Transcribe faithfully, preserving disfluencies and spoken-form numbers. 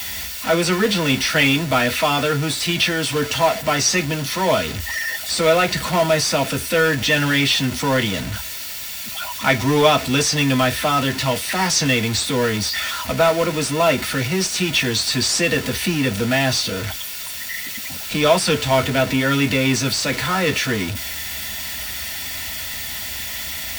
I was originally trained by a father whose teachers were taught by Sigmund Freud, so I like to call myself a third-generation Freudian. I grew up listening to my father tell fascinating stories about what it was like for his teachers to sit at the feet of the master. He also talked about the early days of psychiatry.